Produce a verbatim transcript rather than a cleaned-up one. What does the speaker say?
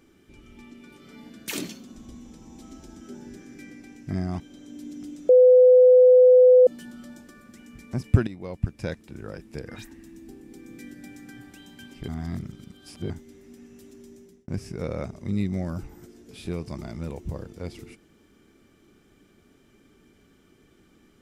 Yeah. That's pretty well protected right there. Okay, this, uh, we need more shields on that middle part, that's for sure.